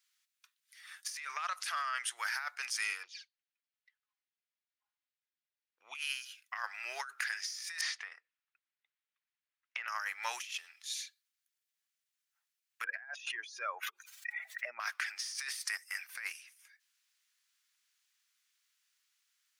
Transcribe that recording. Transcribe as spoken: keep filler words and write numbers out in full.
See, a lot of times what happens is we are more consistent in our emotions. But ask yourself, am I consistent in faith?